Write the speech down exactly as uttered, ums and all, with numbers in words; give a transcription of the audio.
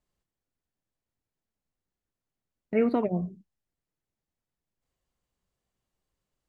ايوه طبعا.